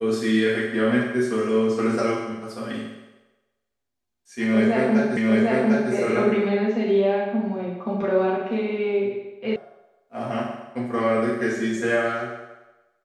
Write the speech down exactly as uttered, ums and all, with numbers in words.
O sí, efectivamente, solo, solo es algo que me pasó a mí. Si me O doy sea, cuenta como, que, si me o doy sea, cuenta como que que lo solo, primero sería como de comprobar que, ajá, comprobar de que sí sea.